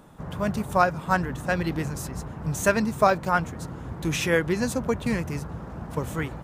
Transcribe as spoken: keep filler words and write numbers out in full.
twenty-five hundred family businesses in seventy-five countries to share business opportunities for free.